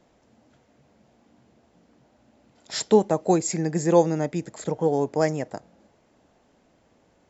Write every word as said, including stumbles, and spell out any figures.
что такое сильногазированый напиток фруктовая планета